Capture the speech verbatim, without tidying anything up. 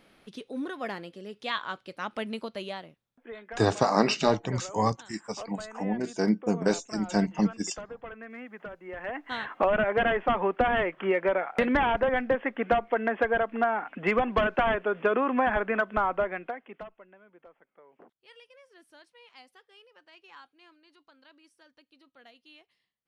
कि उम्र बढ़ाने के लिए क्या आप किताब पढ़ने को तैयार हैं? Der Veranstaltungsort ist das Moscone Center West in San Francisco. किताबें पढ़ने में ही बिता दिया है। और अगर ऐसा होता है कि अगर दिन में आधे घंटे से किताब पढ़ने से अगर अपना जीवन बढ़ता है तो जरूर मैं हर दिन अपना आधा घंटा किताब पढ़ने में बिता सकता हूँ। यार लेकिन इस रिसर्च में ऐसा कहीं नहीं बताया कि आपने हमने जो पंद्रह बीस साल तक की जो पढ़ाई की है